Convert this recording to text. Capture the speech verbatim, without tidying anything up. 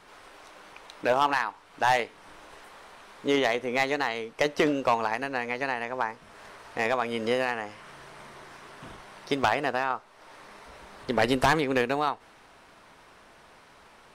Được không nào? Đây. Như vậy thì ngay chỗ này cái chân còn lại nó là ngay chỗ này nè các bạn. Nè các bạn nhìn như thế này này. chín mươi bảy nè thấy không? chín mươi bảy chín mươi tám gì cũng được đúng không?